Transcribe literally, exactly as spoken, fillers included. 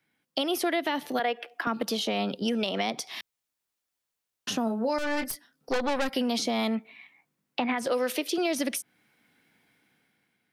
any sort of athletic competition, you name it, national awards, global recognition, and has over fifteen years of experience